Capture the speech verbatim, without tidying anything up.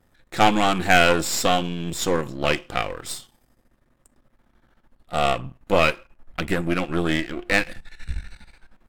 Kamran has some sort of light powers. Uh, but, again, we don't really... And